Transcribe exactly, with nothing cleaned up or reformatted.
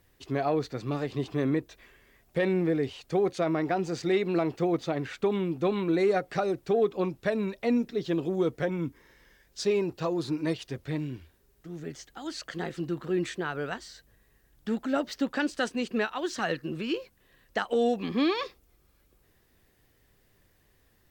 Nicht mehr aus, das mache ich nicht mehr mit. Pennen will ich, tot sein, mein ganzes Leben lang tot sein. Stumm, dumm, leer, kalt, tot und pennen, endlich in Ruhe pennen. Zehntausend Nächte pennen. Du willst auskneifen, du Grünschnabel, was? Du glaubst, du kannst das nicht mehr aushalten, wie? Da oben, hm?